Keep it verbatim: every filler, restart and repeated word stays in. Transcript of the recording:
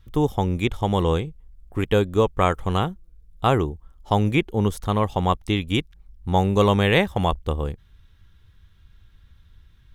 টো সংগীত সমলয়, কৃতজ্ঞ প্ৰাৰ্থনা আৰু সংগীত অনুষ্ঠানৰ সমাপ্তিৰ গীত মঙ্গলমেৰে সমাপ্ত হয়।